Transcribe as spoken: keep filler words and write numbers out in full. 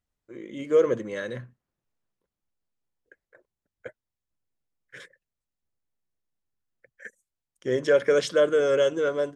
İyi görmedim yani. Genç arkadaşlardan öğrendim hemen.